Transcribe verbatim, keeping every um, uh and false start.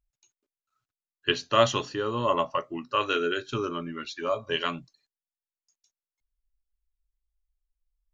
Está asociado a la Facultad de Derecho de la Universidad de Gante.